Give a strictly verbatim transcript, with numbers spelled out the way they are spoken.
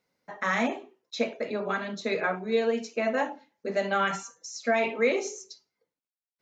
A, check that your one and two are really together with a nice straight wrist.